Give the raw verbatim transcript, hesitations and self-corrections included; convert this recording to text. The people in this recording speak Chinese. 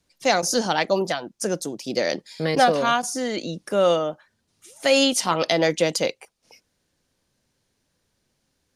非常适合来跟我们讲这个主题的人。没错，那他是一个非常 energetic，